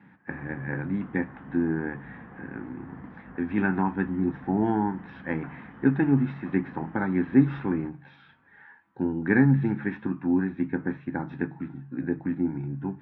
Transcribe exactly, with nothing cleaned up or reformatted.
uh, ali perto de uh, Vila Nova de Mil Fontes. É, eu tenho ouvido dizer que são praias excelentes, com grandes infraestruturas e capacidades de acolhimento.